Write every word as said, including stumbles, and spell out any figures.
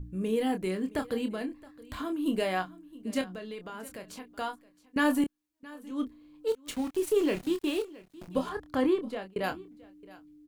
मेरा दिल तकरीबन थम ही गया जब बल्लेबाज का छक्का नाज़िर मौजूद एक छोटी सी लड़की के बहुत करीब जा गिरा।